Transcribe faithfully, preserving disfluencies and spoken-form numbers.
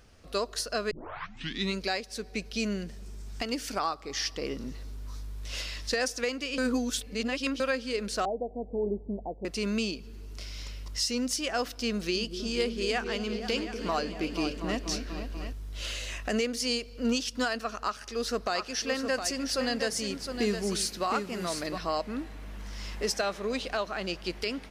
Aber ich will Ihnen gleich zu Beginn eine Frage stellen. Zuerst wende ich Husten hier im Saal der Katholischen Akademie. Sind Sie auf dem Weg hierher einem Denkmal begegnet, an dem Sie nicht nur einfach achtlos vorbeigeschlendert sind, sondern das Sie bewusst wahrgenommen haben? Es darf ruhig auch eine Gedenk